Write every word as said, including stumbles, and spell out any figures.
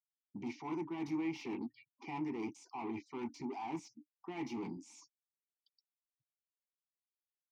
Before the graduation, candidates are referred to as graduands.